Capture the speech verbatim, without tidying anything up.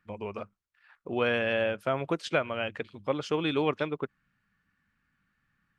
الموضوع ده. و... فما كنتش لا ما كنت بخلص شغلي الاوفر تايم ده كنت